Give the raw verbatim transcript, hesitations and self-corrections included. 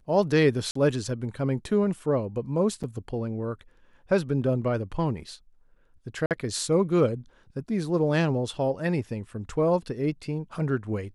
All day the sledges have been coming to and fro, but most of the pulling work has been done by the ponies. The trek is so good that these little animals haul anything from twelve to eighteen hundredweight